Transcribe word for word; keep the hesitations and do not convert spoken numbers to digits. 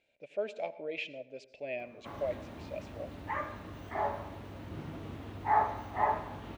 The first operation of this plan was quite successful.